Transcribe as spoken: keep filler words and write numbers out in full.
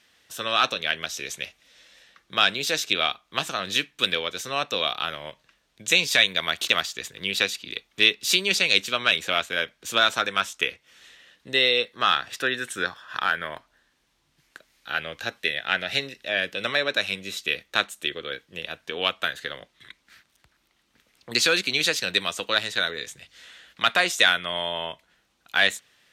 その後にありましてですね、まあ入社式はまさかのじゅっぷんで終わって、その後はあの全社員がまあ来てましてですね、入社式で。で、新入社員が一番前に座らせ、座らされまして、で、まあ一人ずつ、あの、あの、立って、ね、あの、返事、えっと、名前呼ばれたら返事して立つっていうことでね、やって終わったんですけども。で、正直入社式のデモはそこら辺しかなくてですね。まあ、対してあの、あれです。